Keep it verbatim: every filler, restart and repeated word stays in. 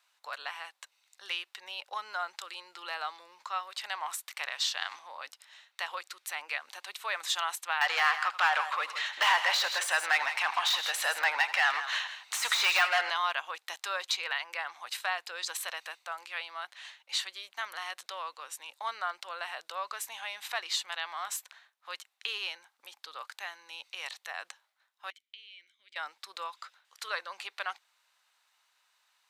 akkor lehet lépni, onnantól indul el a munka, hogyha nem azt keresem, hogy te hogy tudsz engem. Tehát, hogy folyamatosan azt várják a párok, hogy de hát ezt se teszed meg nekem, azt se teszed meg nekem. Szükségem lenne arra, hogy te töltsél engem, hogy feltöltsd a szeretett tagjaimat, és hogy így nem lehet dolgozni. Onnantól lehet dolgozni, ha én felismerem azt, hogy én mit tudok tenni, érted? Hogy én hogyan tudok tulajdonképpen a